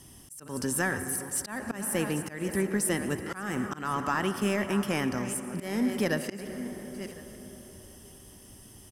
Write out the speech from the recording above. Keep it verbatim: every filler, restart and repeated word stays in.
For desserts, start by saving thirty-three percent with Prime on all body care and candles. Then get a fifty